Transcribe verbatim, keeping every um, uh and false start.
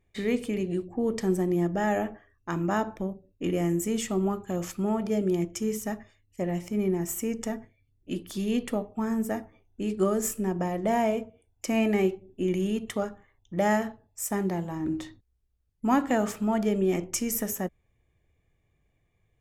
shiriki ligi kuu Tanzania bara ambapo ilianzishwa mwaka elfu moja mia tisa thelathini na sita ikiitwa kwanza Eagles na baadaye tena iliitwa Dar Sunderland. Mwaka elfu moja mia tisa